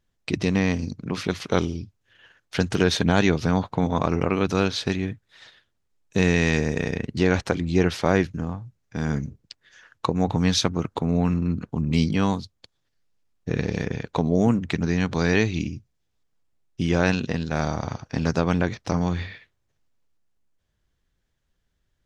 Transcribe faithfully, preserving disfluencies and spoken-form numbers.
que tiene Luffy al, al frente del escenario. Vemos como a lo largo de toda la serie eh, llega hasta el Gear cinco, ¿no? Em, cómo comienza por como un, un niño eh, común que no tiene poderes y, y ya en, en la, en la etapa en la que estamos